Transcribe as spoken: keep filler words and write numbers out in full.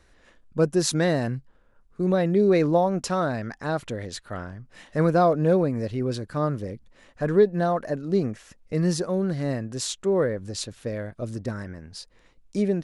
But this man, whom I knew a long time after his crime, and without knowing that he was a convict, had written out at length in his own hand the story of this affair of the diamonds, even